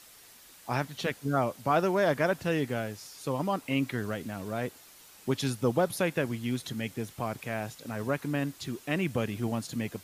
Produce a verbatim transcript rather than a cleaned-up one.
I have to check it out. By the way, I gotta tell you guys, so I'm on Anchor right now, right? Which is the website that we use to make this podcast, and I recommend to anybody who wants to make a